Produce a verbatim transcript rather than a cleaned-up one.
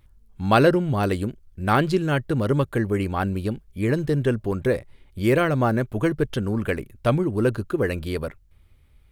மலரும் மாலையும், நாஞ்சில் நாட்டு மருமக்கள் வழி மான்மியம், இளந்தென்றல் போன்ற ஏராளமான புகழ்பெற்ற நூல்களை தமிழ் உலகுக்கு வழங்கியவர்.